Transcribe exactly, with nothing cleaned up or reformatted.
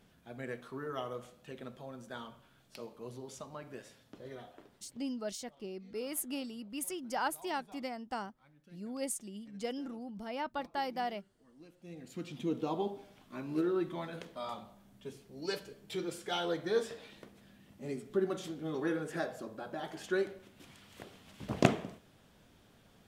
I made a career out of taking opponents down. So it goes a little something like this. Check it out. ದಿನ ವರ್ಷಕ್ಕೆ ಬೇಸಿಗೆಲಿ ಬಿಸಿ ಜಾಸ್ತಿ ಆಗ್ತಿದೆ ಅಂತ U S ಲಿ ಜನರು ಭಯ ಪಡ್ತಾ ಇದ್ದಾರೆ. Lifting or switching to a double, I'm literally going to um, just lift it to the sky like this, and he's pretty much going to go right on his head. So my back is straight.